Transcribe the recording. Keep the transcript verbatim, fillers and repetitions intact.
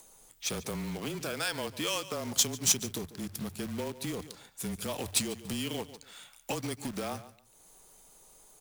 כשאתה מורים את העיניים, האותיות, המחשבות משוטטות, להתמקד באותיות. זה נקרא אותיות בהירות. עוד נקודה.